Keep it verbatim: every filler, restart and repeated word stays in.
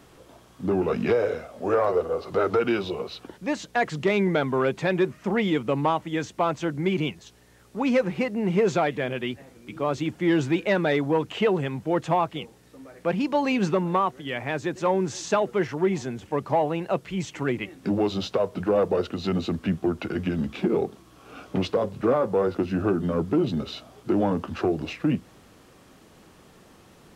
They were like, yeah, we are that. I said, that, that is us. This ex-gang member attended three of the Mafia-sponsored meetings. We have hidden his identity because he fears the M A will kill him for talking. But he believes the Mafia has its own selfish reasons for calling a peace treaty. It wasn't stop the drive-bys because innocent people are getting killed. It was stop the drive-bys because you're hurting our business. They want to control the street.